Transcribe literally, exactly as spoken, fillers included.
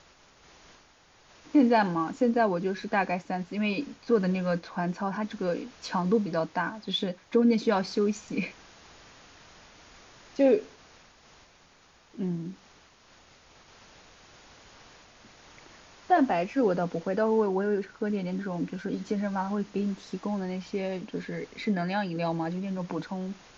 现在嘛，现在我就是大概三次，因为做的那个团操，它这个强度比较大，就是中间需要休息。就嗯，蛋白质我倒不会，倒会我有喝点点这种，就是健身房会给你提供的那些，就是是能量饮料嘛，就那种补充